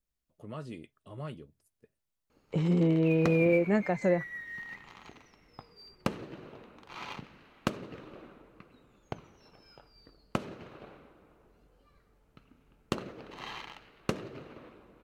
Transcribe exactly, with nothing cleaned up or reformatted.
これマジ甘いよっつって。えー、なんかそれ